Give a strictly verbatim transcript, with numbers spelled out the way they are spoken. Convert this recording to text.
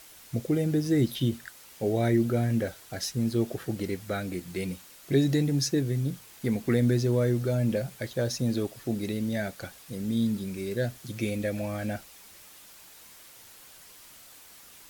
Mukulembeze ki owa Uganda asinze okufugira ebbanga eddene? Pulezidenti Museveni ye mukulembeze wa Uganda akyasinze okufugira emyaka emingi ng'era gigenda mwana.